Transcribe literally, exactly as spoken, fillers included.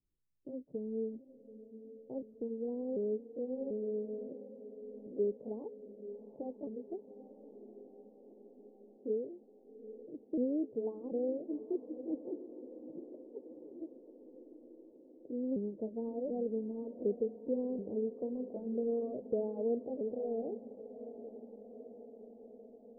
Okay. Actually, the class, class of sí, sí, claro. Sí, nunca sabes alguna protección, ahí como cuando te da vueltas alrededor.